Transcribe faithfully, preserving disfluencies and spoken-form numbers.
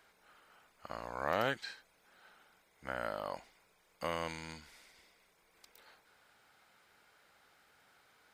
Alright. Now, um...